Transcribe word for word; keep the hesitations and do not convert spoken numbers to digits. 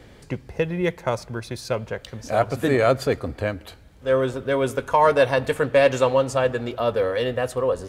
Stupidity of customers who subject themselves. Apathy, I'd say contempt. There was there was the car that had different badges on one side than the other, and that's what it was.